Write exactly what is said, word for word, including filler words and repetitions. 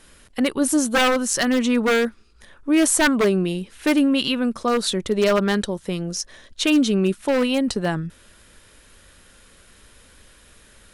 and it was as though this energy were reassembling me, fitting me even closer to the elemental things, changing me fully into them.